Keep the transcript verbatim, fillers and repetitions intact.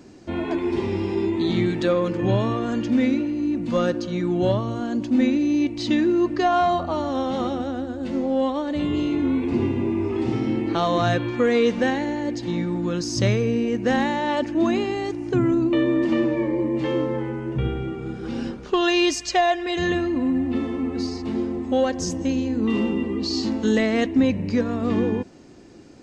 You don't want me, but you want me to go on wanting you. How I pray that you will say that we're through. Please turn me loose. What's the use? Let me go.